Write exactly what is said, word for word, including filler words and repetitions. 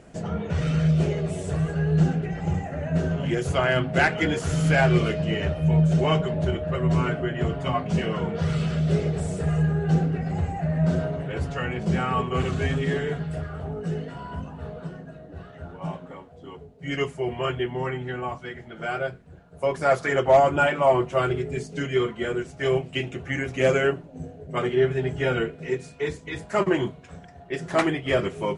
Yes, I am back in the saddle again, folks. Welcome to the Clever Minds Radio Talk Show. Let's turn this down a little bit here. Welcome to a beautiful Monday morning here in Las Vegas, Nevada. Folks, I've stayed up all night long trying to get this studio together, still getting computers together, trying to get everything together. It's it's it's coming. It's coming together, folks.